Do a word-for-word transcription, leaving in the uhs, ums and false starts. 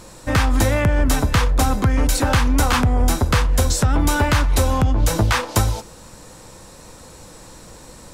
Время побыть одному, самое то.